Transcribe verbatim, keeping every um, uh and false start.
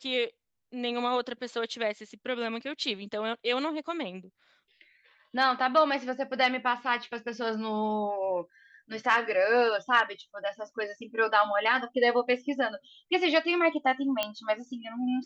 que nenhuma outra pessoa tivesse esse problema que eu tive. Então, eu, eu não recomendo. Não, tá bom, mas se você puder me passar, tipo, as pessoas no, no Instagram, sabe? Tipo, dessas coisas assim, pra eu dar uma olhada, porque daí eu vou pesquisando. Porque assim, já tenho uma arquiteta em mente, mas assim, eu não